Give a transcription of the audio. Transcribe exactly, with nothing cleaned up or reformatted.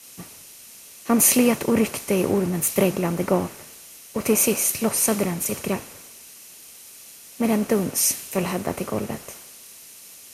Han slet och ryckte i ormens dreglande gap och till sist lossade den sitt grepp. Med en duns föll Hedda till golvet.